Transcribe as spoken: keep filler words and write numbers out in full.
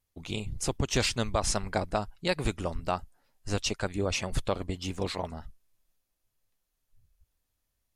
Drugi, co pociesznym basem gada, jak wygląda? Zaciekawiła się w torbie dziwożona.